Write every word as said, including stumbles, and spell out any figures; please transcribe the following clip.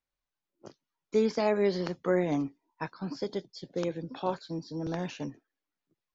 These areas of the brain are considered to be of importance in immersion.